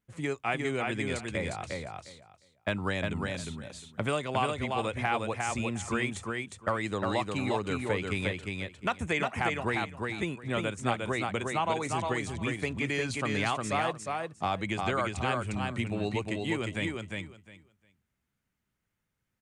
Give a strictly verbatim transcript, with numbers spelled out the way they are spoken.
feel I view everything, I view everything as, chaos, as chaos and randomness. and randomness. I feel like a lot of like people that have what have seems great, great are either are lucky, either lucky or they're faking, or they're faking it. it. Not that they don't, have, they great, have great, think, you know, that it's not great, but it's not always as great as we think it is from the outside. Uh, because there are times when people will look at you and think,